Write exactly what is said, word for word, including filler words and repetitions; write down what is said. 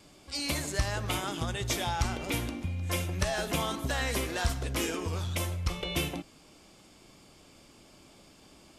Easy, my honey child. There's one thing left to do.